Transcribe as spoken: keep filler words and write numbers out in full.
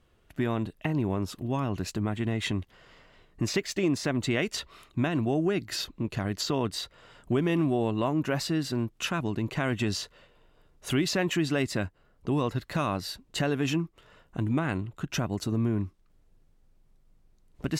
beyond anyone's wildest imagination. In sixteen seventy-eight, men wore wigs and carried swords. Women wore long dresses and travelled in carriages. Three centuries later, the world had cars, television, and man could travel to the moon. But